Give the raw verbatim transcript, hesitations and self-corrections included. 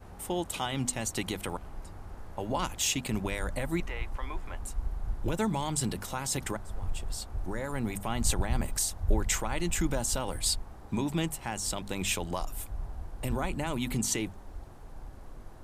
full time-tested gift around. A watch she can wear every day for movement. Whether mom's into classic dress watches, rare and refined ceramics, or tried and true bestsellers, Movement has something she'll love. And right now you can save